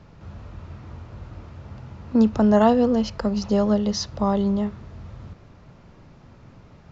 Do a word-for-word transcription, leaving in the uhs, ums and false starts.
не понравилось как сделали спальня